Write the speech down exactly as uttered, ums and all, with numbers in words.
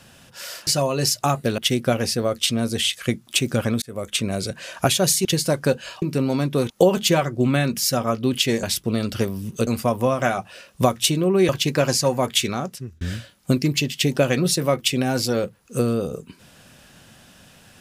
S-au ales apele, cei care se vaccinează și cei care nu se vaccinează. Așa simt acesta că în momentul orice argument s-ar aduce, aș spune, între, în favoarea vaccinului, iar cei care s-au vaccinat, uh-huh. în timp ce cei care nu se vaccinează uh,